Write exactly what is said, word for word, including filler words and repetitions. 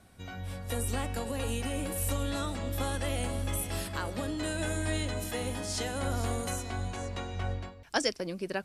Feels like I waited so long for this. I wonder if it shows. Azért vagyunk itt